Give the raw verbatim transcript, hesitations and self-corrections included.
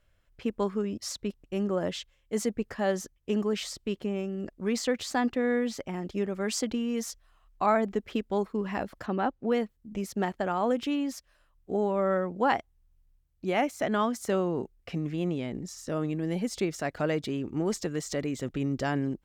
people who speak English? Is it because English-speaking research centers and universities are the people who have come up with these methodologies, or what? Yes, and also convenience. So, you know, in the history of psychology, most of the studies have been done